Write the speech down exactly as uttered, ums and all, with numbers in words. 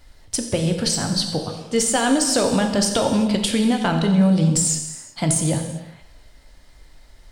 Tilbage på samme spor. Det samme så man, da stormen Katrina ramte New Orleans. Han siger,